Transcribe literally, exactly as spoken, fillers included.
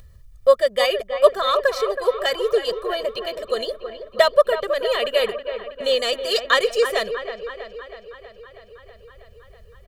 ఒక గైడ్ ఒక ఆకర్షణకు ఖరీదు ఎక్కువైన టిక్కెట్లు కొని, డబ్బు కట్టమని అడిగాడు. నేనైతే అరిచేసాను.